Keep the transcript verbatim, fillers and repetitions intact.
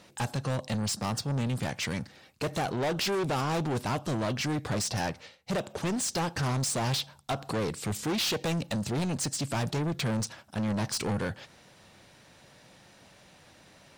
ethical, and responsible manufacturing. Get that luxury vibe without the luxury price tag. Hit up quince.com slash upgrade for free shipping and three sixty-five day returns on your next order.